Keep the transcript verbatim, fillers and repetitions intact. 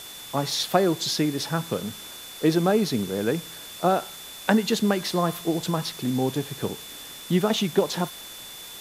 I fail to see this happen is amazing, really. Uh, and it just makes life automatically more difficult. You've actually got to have